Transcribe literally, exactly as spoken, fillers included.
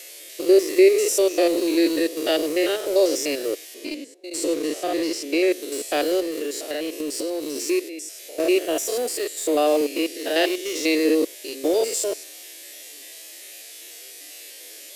Dos deles só dá um líder na meia-dúzia. Sobre tais medos, parâmetros para a inclusão dos itens, orientação sexual, identidade de gênero e bolsa.